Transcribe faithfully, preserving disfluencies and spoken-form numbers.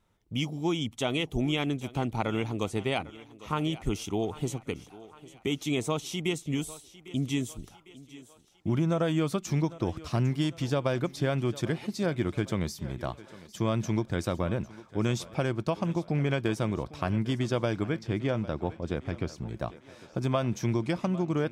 미국의 입장에 동의하는 듯한 발언을 한 것에 대한 항의 표시로 해석됩니다. 베이징에서 씨비에스 뉴스 임진수입니다. 우리나라에 이어서 중국도 단기 비자 발급 제한 조치를 해지하기로 결정했습니다. 주한 중국 대사관은 오는 십팔 일부터 한국 국민을 대상으로 단기 비자 발급을 재개한다고 어제 밝혔습니다. 하지만 중국이 한국으로의